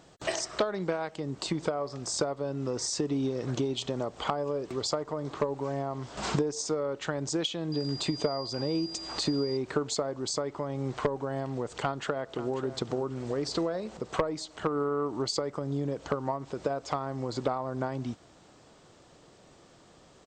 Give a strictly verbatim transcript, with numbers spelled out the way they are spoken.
Starting back in two thousand seven, the city engaged in a pilot recycling program. This uh, transitioned in two thousand eight to a curbside recycling program with contract awarded to Borden Waste Away. The price per recycling unit per month at that time was one dollar ninety.